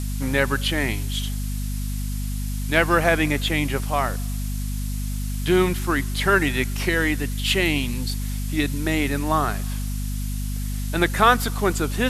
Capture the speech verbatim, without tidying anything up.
never changed, never having a change of heart, doomed for eternity to carry the chains he had made in life. And the consequence of his